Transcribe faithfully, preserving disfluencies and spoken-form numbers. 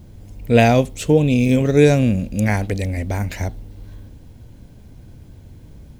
แล้วช่วงนี้เรื่องงานเป็นยังไงบ้างครับ